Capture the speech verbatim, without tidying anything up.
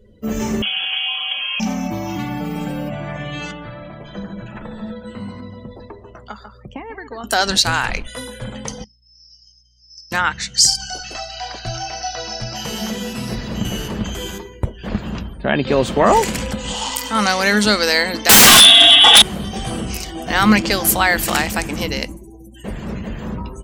Oh, I can't ever go out the other side. Noxious. Trying to kill a squirrel? I don't know, whatever's over there. Now I'm gonna kill a firefly if I can hit it.